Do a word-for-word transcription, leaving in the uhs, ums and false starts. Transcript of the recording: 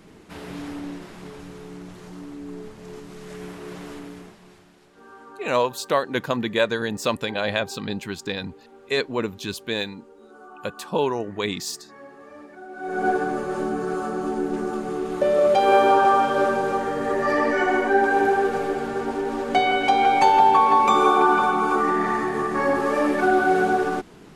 you know, starting to come together in something I have some interest in, it would have just been a total waste.